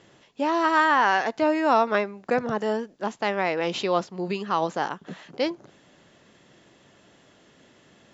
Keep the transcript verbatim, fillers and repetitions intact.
ya I tell you ah my grandmother last time right when she was moving house ah then